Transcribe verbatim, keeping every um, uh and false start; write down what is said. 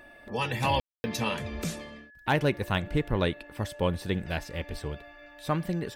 One hell of a time. I'd like to thank Paperlike for sponsoring this episode. Something that's